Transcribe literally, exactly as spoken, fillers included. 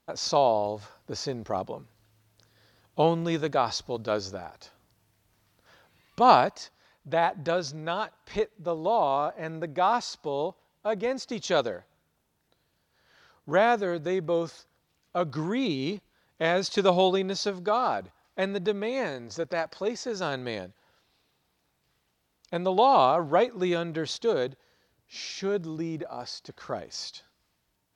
solve the sin problem. Only the gospel does that. But that does not pit the law and the gospel against each other. Rather, they both agree as to the holiness of God and the demands that that places on man. And the law, rightly understood, should lead us to Christ.